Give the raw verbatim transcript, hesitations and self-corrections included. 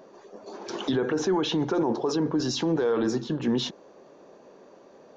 Il a placé Washington en troisième position derrière les équipes du Michigan.